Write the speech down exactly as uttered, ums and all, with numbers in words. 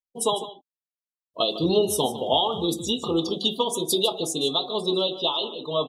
Ouais, tout le monde s'en branle de ce titre. Le truc kiffant, c'est de se dire que c'est les vacances de Noël qui arrivent et qu'on va